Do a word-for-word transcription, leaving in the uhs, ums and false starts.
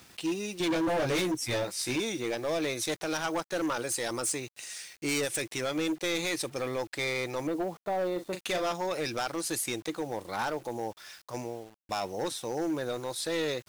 Aquí llegando a Valencia, sí, llegando a Valencia están las aguas termales, se llama así, y efectivamente es eso, pero lo que no me gusta de eso es que abajo el barro se siente como raro, como, como baboso, húmedo, no sé,